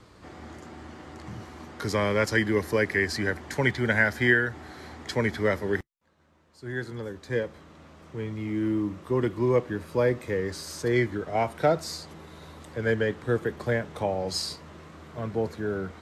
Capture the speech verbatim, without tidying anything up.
because uh, that's how you do a fillet case. You have twenty-two and a half here, twenty-two and a half over here. So here's another tip. When you go to glue up your fillet case, save your offcuts, and they make perfect clamp calls on both your